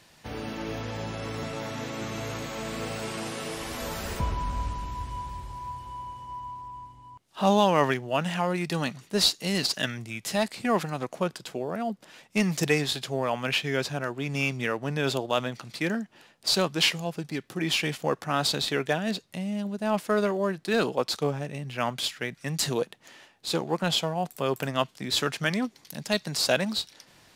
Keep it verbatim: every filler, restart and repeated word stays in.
Hello everyone, how are you doing? This is M D Tech here with another quick tutorial. In today's tutorial, I'm going to show you guys how to rename your Windows eleven computer. So this should hopefully be a pretty straightforward process here, guys. And without further ado, let's go ahead and jump straight into it. So we're going to start off by opening up the search menu and type in Settings.